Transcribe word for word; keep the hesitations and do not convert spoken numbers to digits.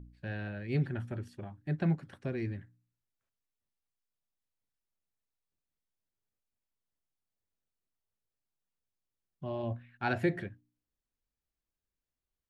فيمكن اختار السرعة. انت ممكن تختار ايه بينهم؟ اه، على فكرة.